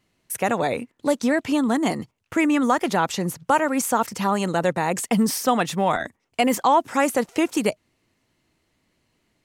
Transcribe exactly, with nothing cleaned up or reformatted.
getaway, like European linen, premium luggage options, buttery soft Italian leather bags, and so much more. And is all priced at fifty to